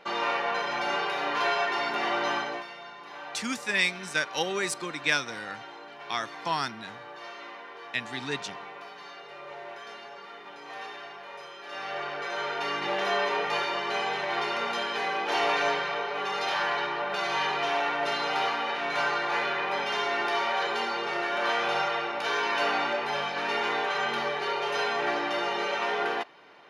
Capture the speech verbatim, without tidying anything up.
Two things that always go together are fun and religion.